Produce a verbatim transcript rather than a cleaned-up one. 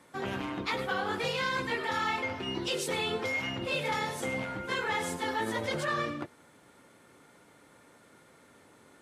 And follow the other guy. Each thing he does, the rest of us have to try.